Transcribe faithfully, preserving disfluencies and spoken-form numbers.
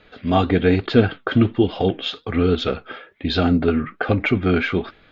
Margareta Knuppelholz-Rosa designed the controversial